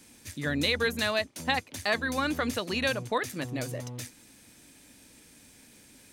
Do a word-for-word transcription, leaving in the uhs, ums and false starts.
Your neighbors know it. Heck, everyone from Toledo to Portsmouth knows it.